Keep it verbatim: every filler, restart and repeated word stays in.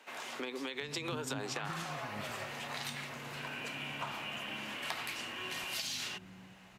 每每个人经过核转一下。